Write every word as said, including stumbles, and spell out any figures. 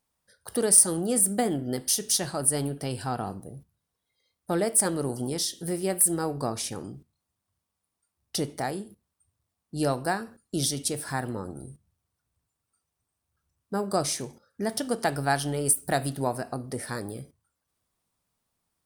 które są niezbędne przy przechodzeniu tej choroby. Polecam również wywiad z Małgosią. Czytaj Joga i życie w harmonii. Małgosiu, dlaczego tak ważne jest prawidłowe oddychanie?